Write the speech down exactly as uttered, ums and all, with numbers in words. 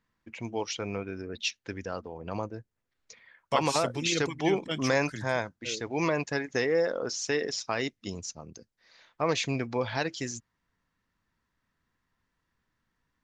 Bütün borçlarını ödedi ve çıktı, bir daha da oynamadı. Bak Ama işte bunu işte bu yapabiliyorsan çok ment kritik. he, Evet. işte bu mentaliteye se- sahip bir insandı. Ama şimdi bu herkes